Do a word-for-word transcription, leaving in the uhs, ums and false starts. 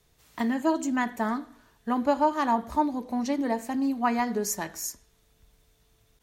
À neuf heures du matin, l'empereur alla prendre congé de la famille royale de Saxe.